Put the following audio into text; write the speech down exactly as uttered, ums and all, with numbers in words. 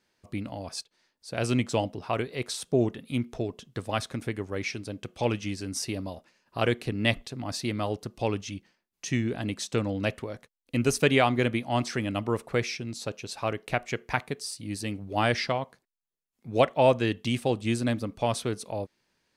been asked. So as an example, how to export and import device configurations and topologies in C M L, how to connect my C M L topology to an external network. In this video, I'm going to be answering a number of questions such as how to capture packets using Wireshark, what are the default usernames and passwords of